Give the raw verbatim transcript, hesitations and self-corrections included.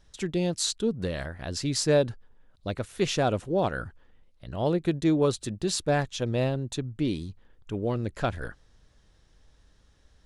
Mister Dance stood there, as he said, like a fish out of water, and all he could do was to dispatch a man to B to warn the cutter.